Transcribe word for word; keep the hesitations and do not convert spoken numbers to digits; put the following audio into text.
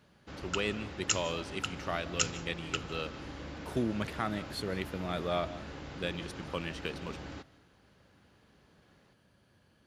to win, because if you try learning any of the cool mechanics or anything like that, then you just be punished, because it's much